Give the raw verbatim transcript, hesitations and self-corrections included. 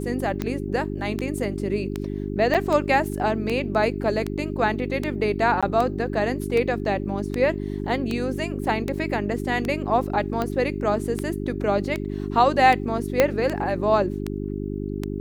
since at least the nineteenth century. Weather forecasts are made by collecting quantitative data about the current state of the atmosphere and using scientific understanding of atmospheric processes to project how the atmosphere will evolve.